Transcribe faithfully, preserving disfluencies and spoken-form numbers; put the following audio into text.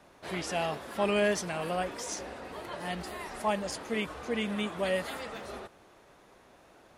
Increase our followers and our likes, and find that's a pretty, pretty neat way of